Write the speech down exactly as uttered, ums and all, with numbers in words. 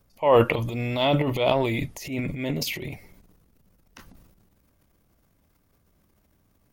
part of the Nadder Valley Team Ministry.